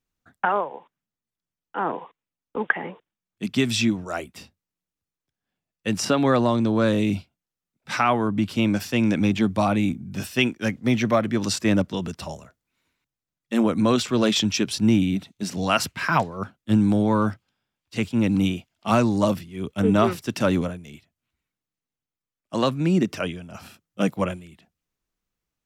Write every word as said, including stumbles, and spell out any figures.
Oh. Oh, okay. It gives you right. And somewhere along the way, power became a thing that made your body, the thing, like made your body be able to stand up a little bit taller. And what most relationships need is less power and more taking a knee. I love you enough mm-hmm. to tell you what I need. I love me to tell you enough, like what I need.